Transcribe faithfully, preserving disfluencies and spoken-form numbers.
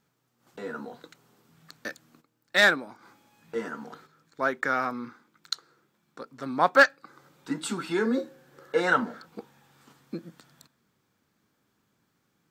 Animal. A animal. Animal. Like, um, the, the Muppet? Didn't you hear me? Animal.